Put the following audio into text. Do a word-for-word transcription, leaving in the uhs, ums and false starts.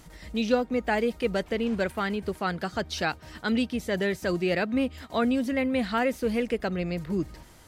New York में तारीख के बदतरीन बर्फानी तूफान का खदशा। अमरीकी सदर सऊदी अरब में और न्यूजीलैंड में हारिस सुहेल के कमरे में भूत।